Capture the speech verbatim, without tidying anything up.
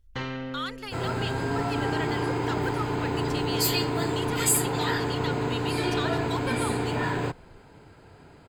ఆన్లైన్లో మీ ఉత్పత్తి వివరణలు తప్పుదోవ పట్టించేవి అంటే నిజమైన మీ కంపెనీ నాకు మీ మీద చాలా కోపంగా ఉంది.